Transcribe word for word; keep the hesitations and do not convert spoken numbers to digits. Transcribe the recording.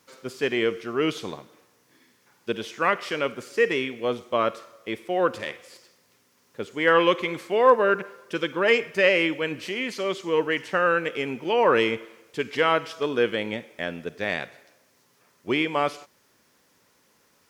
the city of Jerusalem. The destruction of the city was but a foretaste, because we are looking forward to the great day when Jesus will return in glory to judge the living and the dead. We must